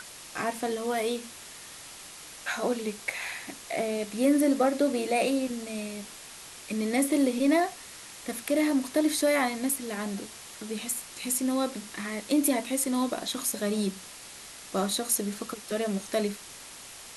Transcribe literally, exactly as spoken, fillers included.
عارفة اللي هو ايه، هقولك. آه بينزل برضو بيلاقي ان ان الناس اللي هنا تفكيرها مختلف شوية عن الناس اللي عنده، فبيحس تحسي ان هو بيبقى، انتي هتحسي ان هو بقى شخص غريب، بقى شخص بيفكر بطريقة مختلفة.